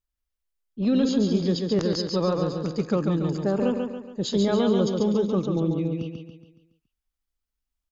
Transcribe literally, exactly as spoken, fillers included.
I unes senzilles pedres clavades verticalment al terra que assenyalen les tombes dels monjos.